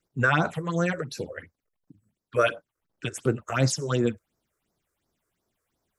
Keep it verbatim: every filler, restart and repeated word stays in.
not from a laboratory, but that's been isolated